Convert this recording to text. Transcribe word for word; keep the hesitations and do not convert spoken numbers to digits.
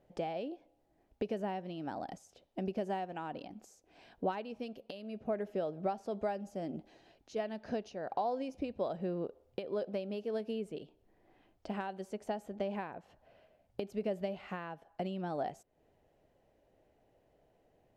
day? Because I have an email list and because I have an audience. Why do you think Amy Porterfield, Russell Brunson, Jenna Kutcher, all these people who it look, they make it look easy to have the success that they have? It's because they have an email list.